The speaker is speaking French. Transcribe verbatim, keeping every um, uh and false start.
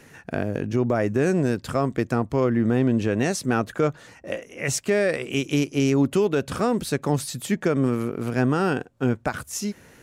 euh, Joe Biden, Trump étant pas lui-même une jeunesse, mais en tout cas, est-ce que, et, et, et autour de Trump se constitue comme vraiment un parti